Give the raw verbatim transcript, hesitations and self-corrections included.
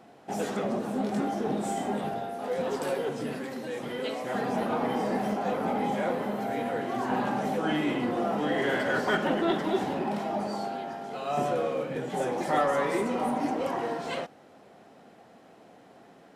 So it's like Karae.